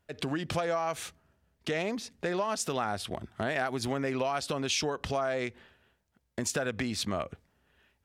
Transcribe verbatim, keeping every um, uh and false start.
Three playoff games, they lost the last one. Right? That was when they lost on the short play instead of beast mode.